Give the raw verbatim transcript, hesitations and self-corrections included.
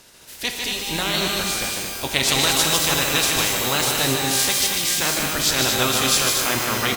fifty-nine percent. Okay, so let's look at it this way. Less than sixty-seven percent of those who serve time for rape